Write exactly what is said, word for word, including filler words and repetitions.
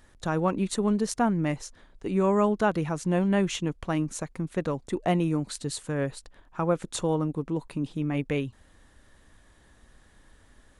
But I want you to understand, miss, that your old daddy has no notion of playing second fiddle to any youngster's first, however tall and good-looking he may be.